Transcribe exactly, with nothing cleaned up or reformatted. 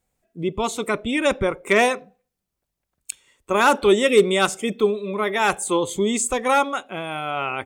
vi posso capire perché, tra l'altro ieri mi ha scritto un, un ragazzo su Instagram eh,